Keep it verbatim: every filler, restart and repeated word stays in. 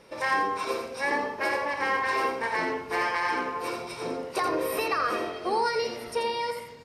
Don't sit on